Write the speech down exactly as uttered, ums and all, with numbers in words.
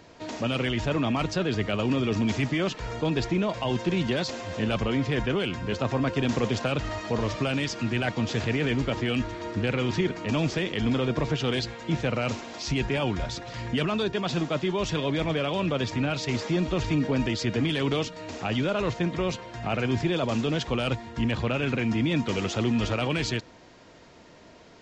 Van a realizar una marcha desde cada uno de los municipios con destino a Utrillas, en la provincia de Teruel. De esta forma quieren protestar por los planes de la Consejería de Educación de reducir en once el número de profesores y cerrar siete aulas. Y hablando de temas educativos, el Gobierno de Aragón va a destinar seiscientos cincuenta y siete mil euros a ayudar a los centros a reducir el abandono escolar y mejorar el rendimiento de los alumnos aragoneses.